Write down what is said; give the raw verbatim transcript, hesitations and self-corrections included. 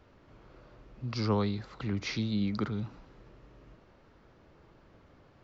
джой включи игры